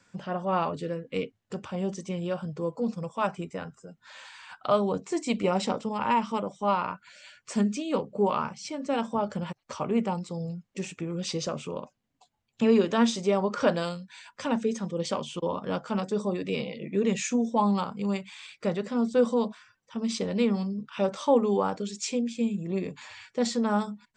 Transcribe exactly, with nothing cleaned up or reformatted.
他的话，我觉得诶，跟朋友之间也有很多共同的话题这样子。呃，我自己比较小众的爱好的话，曾经有过啊，现在的话可能还考虑当中，就是比如说写小说。因为有一段时间我可能看了非常多的小说，然后看到最后有点有点书荒了，因为感觉看到最后他们写的内容还有套路啊，都是千篇一律。但是呢，